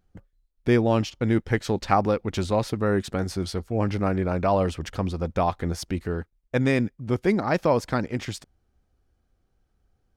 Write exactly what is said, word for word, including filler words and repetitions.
They launched a new Pixel tablet, which is also very expensive, so four hundred ninety-nine dollars, which comes with a dock and a speaker. And then the thing I thought was kind of interesting,